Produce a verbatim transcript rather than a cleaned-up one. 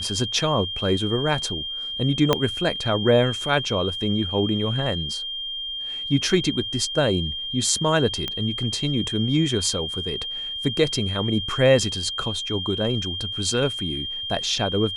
as a child plays with a rattle, and you do not reflect how rare and fragile a thing you hold in your hands. You treat it with disdain, you smile at it, and you continue to amuse yourself with it, forgetting how many prayers it has cost your good angel to preserve for you that shadow of